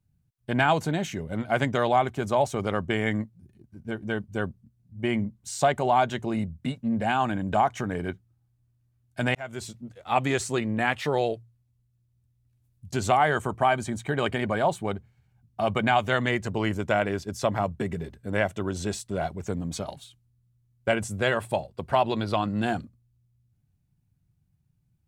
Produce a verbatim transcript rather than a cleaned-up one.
And now it's an issue. And I think there are a lot of kids also that are being, they're, they're, they're being psychologically beaten down and indoctrinated. And they have this obviously natural desire for privacy and security like anybody else would. Uh, but now they're made to believe that that is, it's somehow bigoted, and they have to resist that within themselves. That it's their fault. The problem is on them.